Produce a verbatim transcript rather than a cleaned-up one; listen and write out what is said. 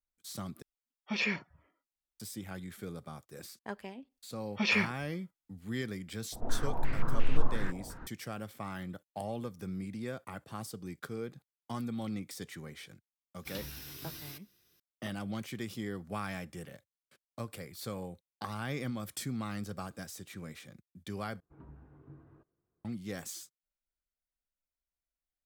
something to see how you feel about this. Okay. So I really just took a couple of days to try to find all of the media I possibly could on the Monique situation. Okay? Okay. And I want you to hear why I did it. Okay, so I am of two minds about that situation. Do I? Yes.